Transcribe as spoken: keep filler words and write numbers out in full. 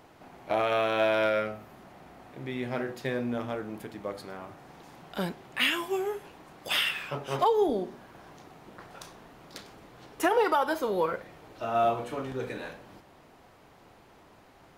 Uh, maybe one hundred ten, one hundred fifty bucks an hour. An hour? Wow. Oh. Tell me about this award. Uh, which one are you looking at?